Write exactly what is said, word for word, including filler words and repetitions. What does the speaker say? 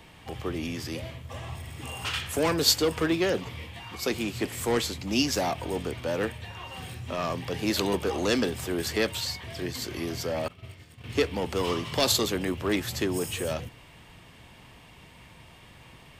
Pretty easy. Form is still pretty good. Looks like he could force his knees out a little bit better, um, but he's a little bit limited through his hips, through his, his uh, hip mobility. Plus, those are new briefs too, which uh,